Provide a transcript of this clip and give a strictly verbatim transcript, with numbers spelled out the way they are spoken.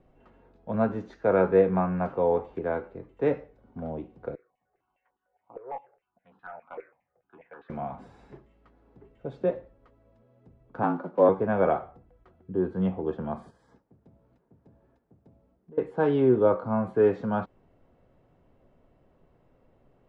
同じ力で真ん中を開けて、もういっかい。これをに、さんかい繰り返します。そして、間隔を空けながらルーズにほぐします。で、左右が完成しました。